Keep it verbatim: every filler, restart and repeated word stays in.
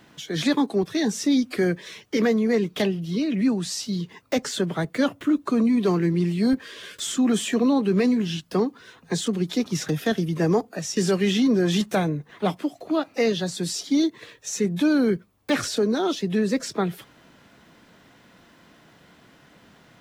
Je l'ai rencontré ainsi que Emmanuel Caldier, lui aussi ex-braqueur, plus connu dans le milieu sous le surnom de Manu le Gitan, un sobriquet qui se réfère évidemment à ses origines gitanes. Alors pourquoi ai-je associé ces deux personnages, ces deux ex-malfrats ?